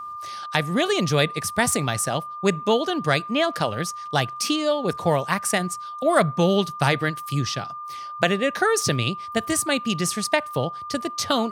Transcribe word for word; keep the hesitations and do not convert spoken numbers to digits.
I've really enjoyed expressing myself with bold and bright nail colors like teal with coral accents or a bold, vibrant fuchsia. But it occurs to me that this might be disrespectful to the tone